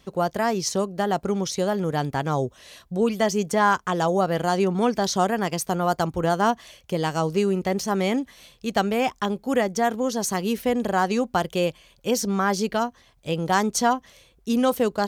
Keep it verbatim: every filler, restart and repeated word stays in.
quatre i soc de la promoció del noranta-nou. Vull desitjar a la U A B Ràdio molta sort en aquesta nova temporada, que la gaudiu intensament, i també encoratjar-vos a seguir fent ràdio perquè és màgica, enganxa, i no feu cas